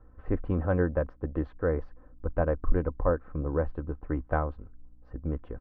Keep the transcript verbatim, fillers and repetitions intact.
Fifteen hundred, that's the disgrace, but that I put it apart from the rest of the three thousand, said Mitya.